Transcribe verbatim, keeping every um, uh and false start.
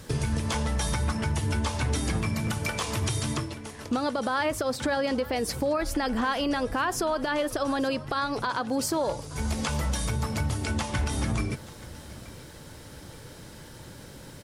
Mga babae sa Australian Defence Force naghain ng kaso dahil sa umano'y pang-aabuso.